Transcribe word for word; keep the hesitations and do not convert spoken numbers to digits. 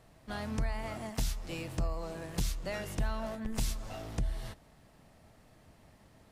I'm ready for their stones.